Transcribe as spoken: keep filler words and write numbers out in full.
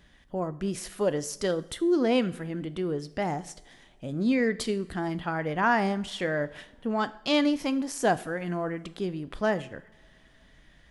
Poor beast's foot is still too lame for him to do his best, and you're too kind-hearted, I am sure, to want anything to suffer in order to give you pleasure."